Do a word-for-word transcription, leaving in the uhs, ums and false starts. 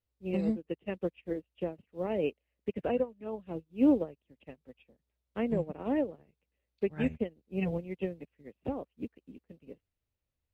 you know, mm-hmm. that the temperature is just right, because I don't know how you like your temperature. I know mm-hmm. what I like, but right. you can, you know, when you're doing it for yourself, you can, you can be a